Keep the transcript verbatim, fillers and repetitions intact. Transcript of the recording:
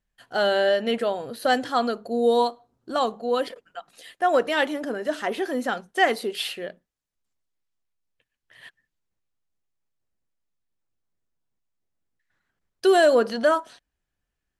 呃那种酸汤的锅、烙锅什么的，但我第二天可能就还是很想再去吃。对，我觉得。